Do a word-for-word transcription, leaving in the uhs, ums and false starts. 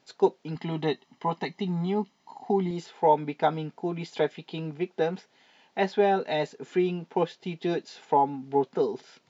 scope included protecting new coolies from becoming coolies trafficking victims as well as freeing prostitutes from brothels